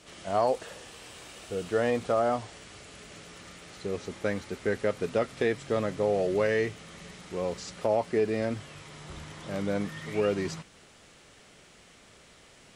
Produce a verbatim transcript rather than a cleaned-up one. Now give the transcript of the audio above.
out the drain tile. Still some things to pick up. The duct tape's going to go away. We'll caulk it in, and then where these